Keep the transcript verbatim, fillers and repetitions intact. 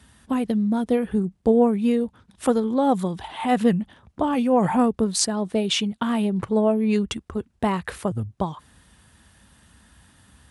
by the mother who bore you, for the love of heaven, by your hope of salvation, I implore you to put back for the box.